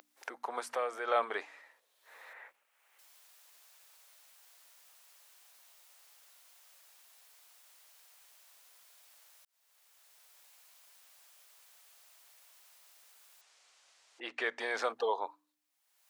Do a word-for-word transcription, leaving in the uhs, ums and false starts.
¿Tú cómo estás del hambre? ¿Y qué tienes antojo?